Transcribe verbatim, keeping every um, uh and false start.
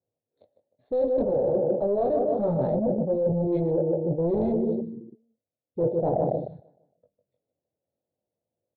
First of all, a lot of time when you lose your faith,